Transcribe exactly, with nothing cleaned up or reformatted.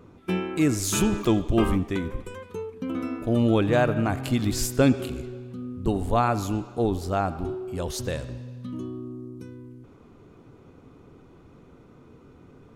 Exulta o povo inteiro, com um olhar naquele estanque do vaso ousado e austero.